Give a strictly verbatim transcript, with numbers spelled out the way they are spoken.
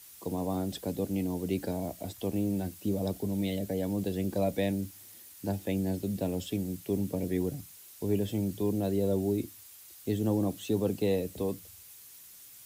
com abans, que tornin a obrir, que es tornin a activar l'economia, ja que hi ha molta gent que depèn de feines de l'oci nocturn per viure. Obrir l'oci nocturn a dia d'avui és una bona opció perquè tot